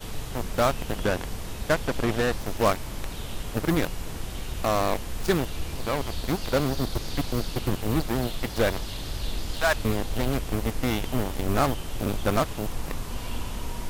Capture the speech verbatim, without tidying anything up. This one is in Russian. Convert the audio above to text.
так, и так далее. Как-то проявляется власть. Например, а, все мы да, уже в период, когда нужно поступить в институт, мы сдаем экзамен. Экзамен для некоторых детей, ну и нам, для нас,